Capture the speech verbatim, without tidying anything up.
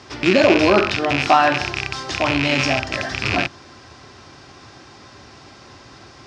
You gotta work to run five twenty mids out there. Like,